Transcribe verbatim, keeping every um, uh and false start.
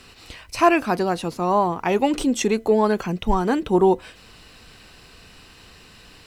차를 가져가셔서 알곤킨 주립공원을 관통하는 도로